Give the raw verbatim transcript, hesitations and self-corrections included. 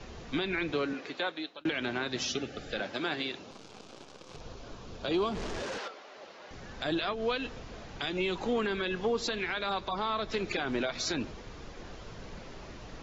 من عنده الكتاب يطلع لنا هذه الشروط الثلاثة، ما هي؟ أيوة، الأول أن يكون ملبوسا على طهارة كاملة. أحسنت.